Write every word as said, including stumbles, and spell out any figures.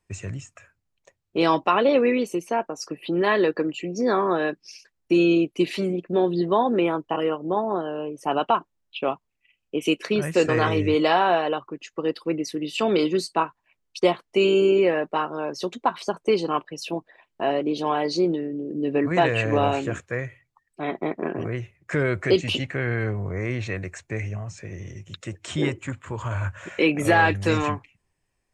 spécialiste. Et en parler, oui, oui, c'est ça, parce qu'au final, comme tu le dis, hein, euh, t'es, t'es physiquement vivant, mais intérieurement, euh, ça va pas, tu vois. Et c'est Ouais, triste d'en arriver c'est là, alors que tu pourrais trouver des solutions, mais juste par fierté, euh, par, euh, surtout par fierté, j'ai l'impression, euh, les gens âgés ne, ne, ne veulent oui, pas, tu le- la vois. fierté. Ouais, ouais, ouais, ouais. Oui, que, que Et tu dis puis, que oui, j'ai l'expérience et qui, qui qui es-tu pour euh, euh, dire, exactement.